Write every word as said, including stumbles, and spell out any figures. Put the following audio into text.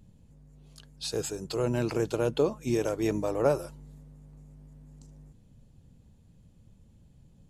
Se centró en el retrato y era bien valorada.